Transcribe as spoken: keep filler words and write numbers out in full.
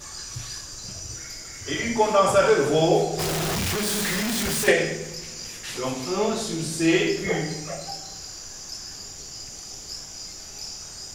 Et un condensateur vaut plus Q sur C. Donc un sur C, Q.